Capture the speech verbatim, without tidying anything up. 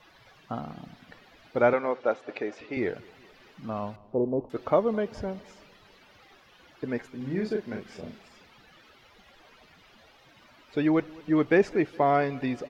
Uh, but I don't know if that's the case here. No. But it makes the cover make sense. It makes the music make sense. So you would you would basically find these